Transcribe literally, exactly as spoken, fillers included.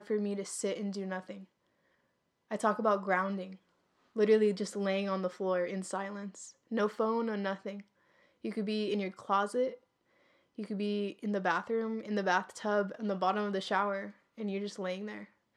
for me to sit and do nothing. I talk about grounding, literally just laying on the floor in silence. No phone, no nothing. You could be in your closet, you could be in the bathroom, in the bathtub, in the bottom of the shower, and you're just laying there.